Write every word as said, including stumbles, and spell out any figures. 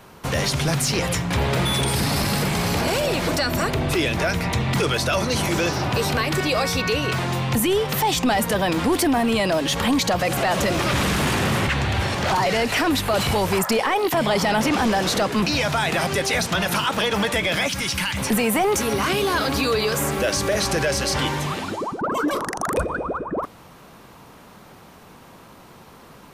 ist platziert. Hey, guter Fang. Vielen Dank. Du bist auch nicht übel. Ich meinte die Orchidee. Sie, Fechtmeisterin, gute Manieren und Sprengstoffexpertin. Beide Kampfsportprofis, die einen Verbrecher nach dem anderen stoppen. Ihr beide habt jetzt erstmal eine Verabredung mit der Gerechtigkeit. Sie sind Delilah und Julius. Das Beste, das es gibt.